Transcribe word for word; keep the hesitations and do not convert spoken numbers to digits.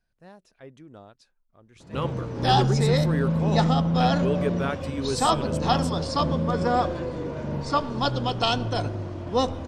That I do not understand. Number and the reason for your call. And we'll get back to you as soon as possible. सब धर्म, सब मजहब, सब मत मतांतर वो